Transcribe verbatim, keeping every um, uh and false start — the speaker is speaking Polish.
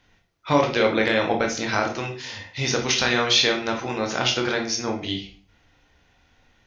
Hordy oblegają obecnie Chartum i zapuszczają się na północ aż do granic Nubii.